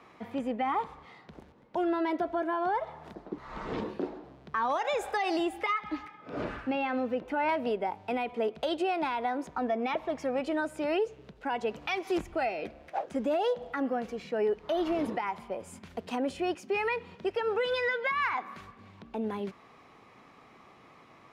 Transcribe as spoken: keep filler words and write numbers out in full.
Fizzybeth, un momento por favor. Ahora estoy lista. Me llamo Victoria Vida and I play Adrienne Adams on the Netflix original series Project M C Squared. Today, I'm going to show you Adrienne's bath fizz, a chemistry experiment you can bring in the bath. And my